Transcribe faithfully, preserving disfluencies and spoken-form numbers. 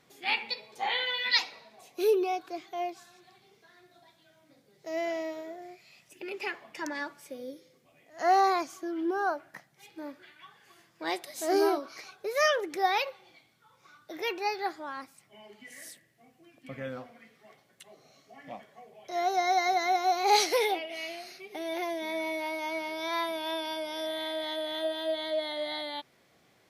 Not the horse. Uh, it's gonna come out, see? Uh, smoke. Smoke. Where's the smoke? Uh, this sounds good. A good little horse. Okay, now. Wow.